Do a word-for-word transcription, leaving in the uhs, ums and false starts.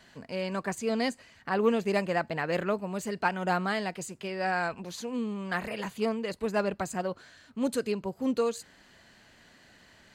En ocasiones, algunos dirán que da pena verlo, como es el panorama en la que se queda pues, una relación después de haber pasado mucho tiempo juntos.